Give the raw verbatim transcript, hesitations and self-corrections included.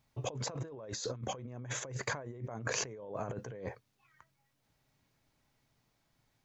Pontarddulais yn poeni am effaith cau ei banc lleol ar y dre.